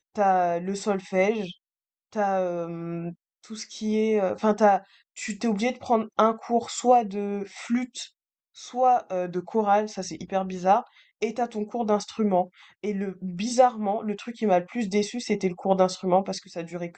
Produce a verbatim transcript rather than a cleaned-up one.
t'as le solfège, t'as euh, tout ce qui est, euh, enfin t'as, tu t'es obligé de prendre un cours soit de flûte, soit euh, de chorale, ça c'est hyper bizarre, et t'as ton cours d'instrument. Et le bizarrement, le truc qui m'a le plus déçu, c'était le cours d'instrument parce que ça durait